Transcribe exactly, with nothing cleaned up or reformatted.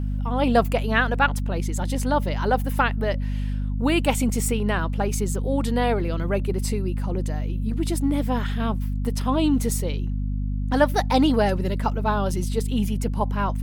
I love getting out and about to places. I just love it. I love the fact that we're getting to see now places that ordinarily on a regular two-week holiday you would just never have the time to see. I love that anywhere within a couple of hours is just easy to pop out